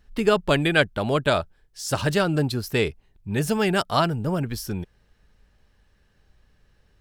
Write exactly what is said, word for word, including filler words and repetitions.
పూర్తిగా పండిన టమోటా సహజ అందం చూస్తే నిజమైన ఆనందం అనిపిస్తుంది.